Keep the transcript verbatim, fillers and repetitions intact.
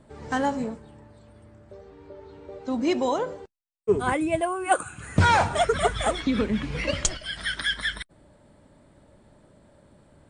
I love you. तू भी बोल. I love you.